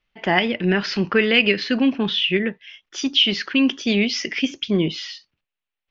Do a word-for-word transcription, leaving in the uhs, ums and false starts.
bataille meurt son collègue second consul, Titus Quinctius Crispinus.